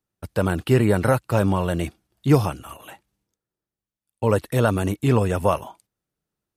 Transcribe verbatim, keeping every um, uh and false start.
tämän kirjan rakkaimmalleni Johannalle. Olet elämäni ilo ja valo.